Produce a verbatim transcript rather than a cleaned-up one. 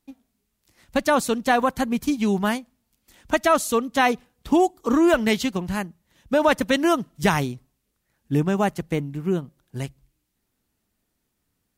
พระเจ้าสนใจว่าท่านมีที่อยู่ไหมพระเจ้าสนใจทุกเรื่องในชีวิตของท่านไม่ว่าจะเป็นเรื่องใหญ่หรือไม่ว่าจะเป็นเรื่องเล็ก